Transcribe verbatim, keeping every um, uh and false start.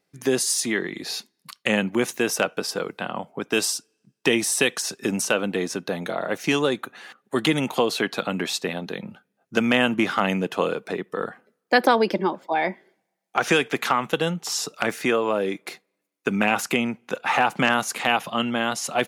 this series and with this episode now, with this day six in Seven Days of Dengar, I feel like we're getting closer to understanding the man behind the toilet paper. That's all we can hope for. I feel like the confidence, I feel like the masking, the half mask, half unmask, I